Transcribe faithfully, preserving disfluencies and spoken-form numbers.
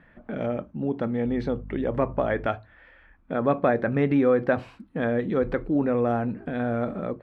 muutamia niin sanottuja vapaita, vapaita medioita, joita kuunnellaan